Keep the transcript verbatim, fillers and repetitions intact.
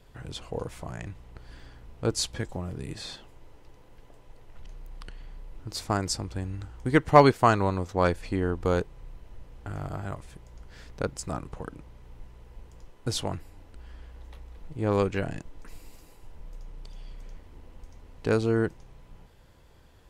is horrifying. Let's pick one of these. Let's find something. We could probably find one with life here, but uh, I don't. F that's not important. This one, yellow giant, desert.